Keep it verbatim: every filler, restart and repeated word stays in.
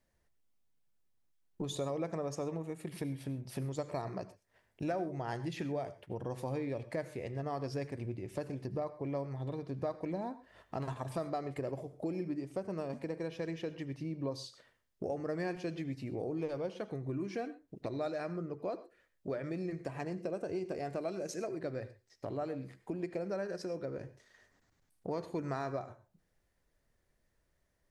بص انا اقول لك انا بستخدمه في في في في في المذاكره عامه. لو ما عنديش الوقت والرفاهيه الكافيه ان انا اقعد اذاكر البي دي افات اللي بتتباع كلها والمحاضرات اللي بتتباع كلها، انا حرفيا بعمل كده، باخد كل البي دي افات، انا كده كده شاري شات جي بي تي بلس، واقوم راميها لشات جي بي تي واقول له يا باشا كونكلوجن، وطلع لي اهم النقاط، واعمل لي امتحانين ثلاثه ايه، يعني طلع لي الاسئله واجابات، طلع لي كل الكلام ده على اسئله واجابات، وادخل معاه بقى.